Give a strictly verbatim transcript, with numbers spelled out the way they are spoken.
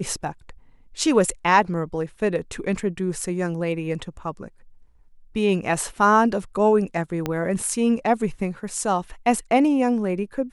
respect. She was admirably fitted to introduce a young lady into public, being as fond of going everywhere and seeing everything herself as any young lady could